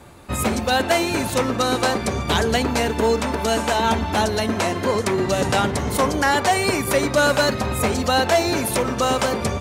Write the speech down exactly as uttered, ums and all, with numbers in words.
செய்வதை சொல்பவர் கலைஞர் ஒருவர்தான், கலைஞர் ஒருவர்தான். சொன்னதை செய்பவர், செய்வதை சொல்பவர்